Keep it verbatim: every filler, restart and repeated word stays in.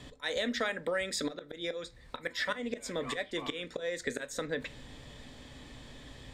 I am trying to bring some other videos. I've been trying to get some objective gameplays because that's something